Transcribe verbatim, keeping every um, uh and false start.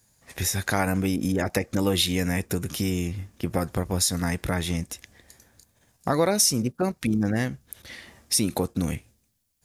Você pensa, caramba, e, e a tecnologia, né? Tudo que, que pode proporcionar aí pra gente. Agora sim, de Campina, né? Sim, continue.